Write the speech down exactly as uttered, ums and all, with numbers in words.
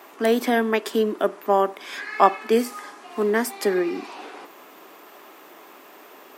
later make him abbot of this monastery.